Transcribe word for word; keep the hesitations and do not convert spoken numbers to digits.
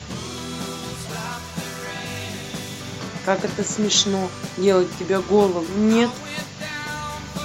Как это смешно, делать тебе голову, нет?